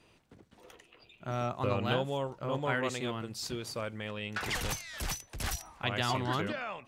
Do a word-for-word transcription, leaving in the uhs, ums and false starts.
Uh, on so the left. No more, oh, no more running up one. and suicide meleeing people. I, I down one. Down.